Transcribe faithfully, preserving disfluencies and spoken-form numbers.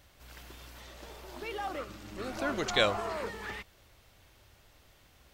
Reloading. Where'd the third witch go?